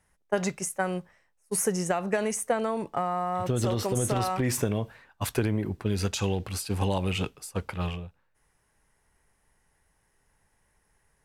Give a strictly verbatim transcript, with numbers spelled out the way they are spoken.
Tadžikistan susedí s Afganistanom a to je to celkom sa... To prísne, no. A vtedy mi úplne začalo proste v hlave, že sakra, že